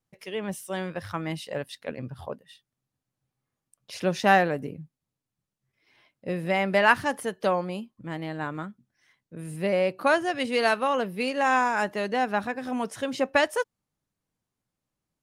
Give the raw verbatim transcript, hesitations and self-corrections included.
משתכרים עשרים וחמישה אלף שקלים בחודש. שלושה ילדים. והם בלחץ אטומי, מעניין למה, וכל זה בשביל לעבור לווילה, אתה יודע, ואחר כך הם עוד צריכים לשפץ